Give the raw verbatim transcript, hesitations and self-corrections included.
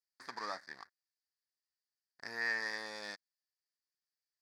στο πρωτάθλημα. Ε,